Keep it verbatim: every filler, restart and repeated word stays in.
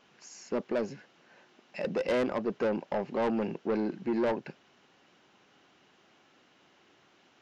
surplus at the end of the term of government will be locked